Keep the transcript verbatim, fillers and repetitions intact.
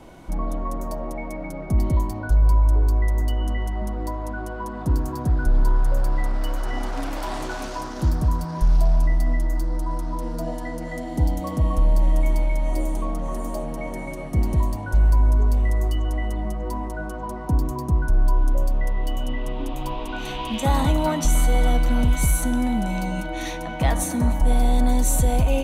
Darling, won't you sit up and listen to me? I've got something to say.